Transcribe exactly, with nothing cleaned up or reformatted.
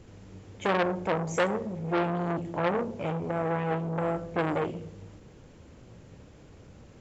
John Thompson, Winnie Ong, and Naraina Pillai.